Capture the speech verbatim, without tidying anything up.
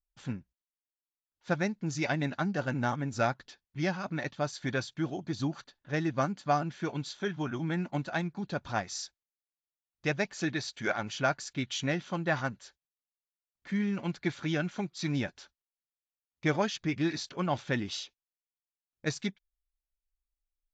Verwenden Sie einen anderen Namen sagt, wir haben etwas für das Büro gesucht, relevant waren für uns Füllvolumen und ein guter Preis. Der Wechsel des Türanschlags geht schnell von der Hand. Kühlen und Gefrieren funktioniert. Geräuschpegel ist unauffällig. Es gibt